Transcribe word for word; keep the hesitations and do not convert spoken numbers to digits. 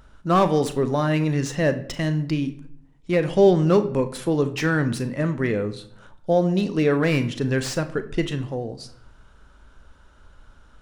Novels were lying in his head ten deep. He had whole notebooks full of germs and embryos, all neatly arranged in their separate pigeonholes.